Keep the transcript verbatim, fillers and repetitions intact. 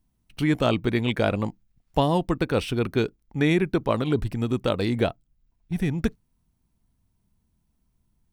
രാഷ്ട്രീയ താൽപ്പര്യങ്ങൾ കാരണം പാവപ്പെട്ട കർഷകർക്ക് നേരിട്ട് പണം ലഭിക്കുന്നത് തടയുക, ഇതെന്ത്